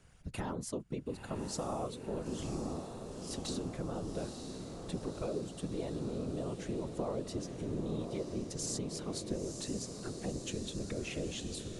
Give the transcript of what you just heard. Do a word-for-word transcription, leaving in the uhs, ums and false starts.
The Council of People's Commissars orders you, Citizen Commander, to propose to the enemy military authorities immediately to cease hostilities and enter into negotiations for